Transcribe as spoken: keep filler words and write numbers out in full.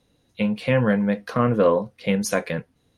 In Cameron McConville came second.